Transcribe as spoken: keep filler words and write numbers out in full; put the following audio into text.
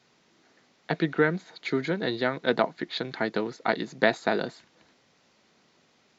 Epigrams children and young adult fiction titles are its best sellers.